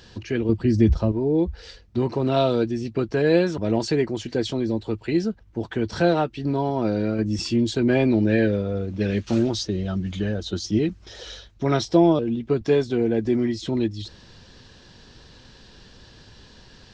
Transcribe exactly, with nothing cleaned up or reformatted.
Éventuelle reprise des travaux. Donc on a euh, des hypothèses, on va lancer les consultations des entreprises pour que très rapidement, euh, d'ici une semaine, on ait euh, des réponses et un budget associé. Pour l'instant, l'hypothèse de la démolition de l'édifice